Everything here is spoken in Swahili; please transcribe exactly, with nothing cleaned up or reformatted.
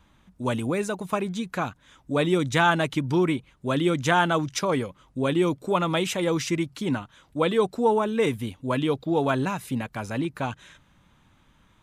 Waliweza kufarijika, waliojaa na kiburi, waliojaa na uchoyo, waliokuwa na maisha ya ushirikina, waliokuwa walevi, waliokuwa walafi na kadhalika.